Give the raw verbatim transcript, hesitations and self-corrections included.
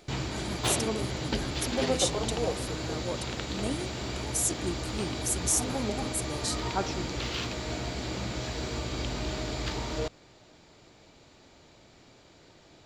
Still, exploration to offer her what may possibly prove some small consolation. How do you...